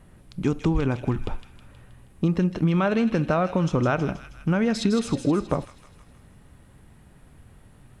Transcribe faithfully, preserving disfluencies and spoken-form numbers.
Yo tuve la culpa. Intent- mi madre intentaba consolarla. No había sido su culpa.